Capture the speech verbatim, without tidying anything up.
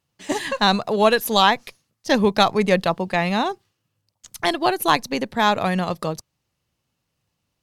um, what it's like to hook up with your doppelganger, and what it's like to be the proud owner of God's